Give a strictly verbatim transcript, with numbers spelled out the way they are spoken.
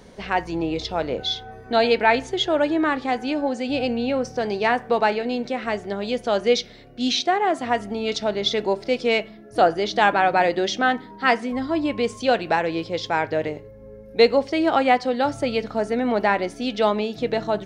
هزینه چالش. نایب رئیس شورای مرکزی حوزه علمی استان یزد با بیان اینکه هزینه‌های سازش بیشتر از هزینه چالش گفته که سازش در برابر دشمن هزینه‌های بسیاری برای کشور داره. به گفته آیت الله سید کاظم مدرسی، جامعه‌ای که بخواد